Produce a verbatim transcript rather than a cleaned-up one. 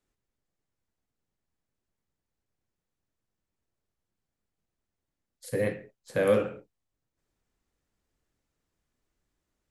Sí, seguro.